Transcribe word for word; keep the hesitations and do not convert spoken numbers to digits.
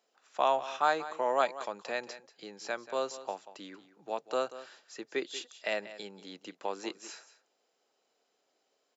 found high chloride content in samples of the water seepage and in the deposits.